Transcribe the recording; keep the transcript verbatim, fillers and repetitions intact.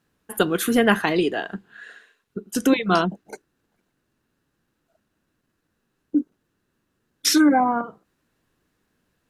怎么出现在海里的？这对吗？是啊，